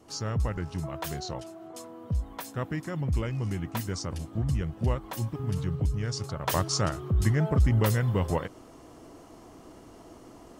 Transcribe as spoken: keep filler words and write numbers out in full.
S A pada Jumat besok. K P K mengklaim memiliki dasar hukum yang kuat untuk menjemputnya secara paksa, dengan pertimbangan bahwa